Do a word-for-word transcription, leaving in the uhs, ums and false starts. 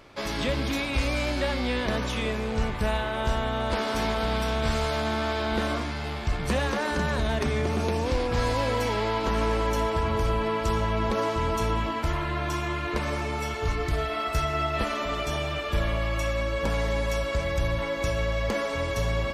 Janji indahnya cinta darimu.